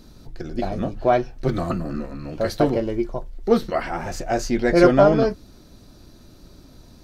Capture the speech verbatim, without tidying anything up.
¿Qué le dijo, Ay, no? ¿Cuál? Pues no, no, no, nunca estuvo. ¿Qué le dijo? Pues así reaccionó uno.